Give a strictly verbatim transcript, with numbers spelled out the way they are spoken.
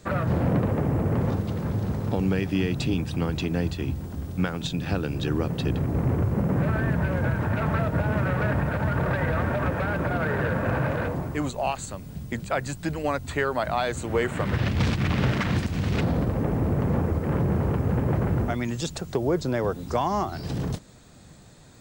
On May the eighteenth, nineteen eighty, Mount Saint Helens erupted. It was awesome. It, I just didn't want to tear my eyes away from it. I mean, it just took the woods and they were gone.